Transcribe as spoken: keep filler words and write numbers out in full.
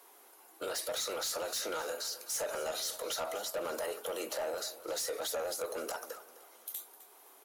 Les persones seleccionades seran les responsables de mantenir actualitzades les seves dades de contacte.